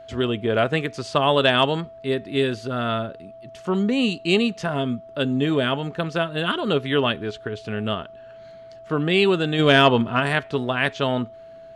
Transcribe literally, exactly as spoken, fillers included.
It's really good. I think it's a solid album. It is, uh, for me, anytime a new album comes out, and I don't know if you're like this, Kristen, or not. For me, with a new album, I have to latch on